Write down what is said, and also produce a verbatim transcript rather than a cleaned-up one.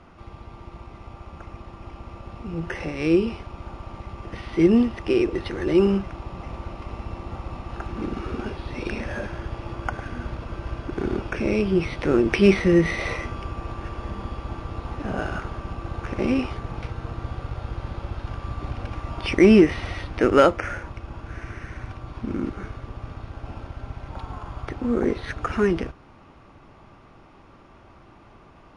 Okay. The Sims game is running. Let's see here. Okay, he's still in pieces. Uh, okay. Tree is still up. Hmm. Door is kind of